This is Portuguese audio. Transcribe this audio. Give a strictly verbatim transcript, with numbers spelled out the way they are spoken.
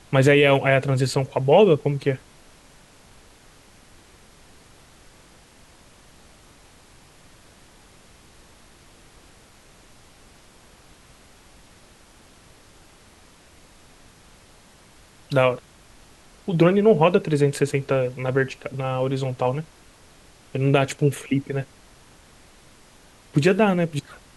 Mas aí é, é a transição com a bola? Como que é? Da hora. O drone não roda trezentos e sessenta na vertical, na horizontal, né? Ele não dá tipo um flip, né? Podia dar, né? Podia.